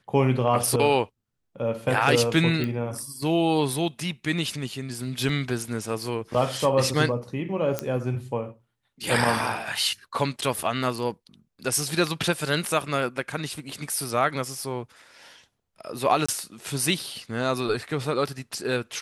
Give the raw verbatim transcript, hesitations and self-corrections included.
Ach Kohlenhydrate, so. äh, Ja, ich Fette, bin Proteine. so, so deep bin ich nicht in diesem Gym-Business. Also, Sagst du aber, es ich ist meine, übertrieben oder ist eher sinnvoll, wenn man. ja, ich, kommt drauf an. Also, das ist wieder so Präferenzsachen, da, da kann ich wirklich nichts zu sagen. Das ist so, so alles für sich. Ne? Also, ich glaube, es halt Leute, die äh,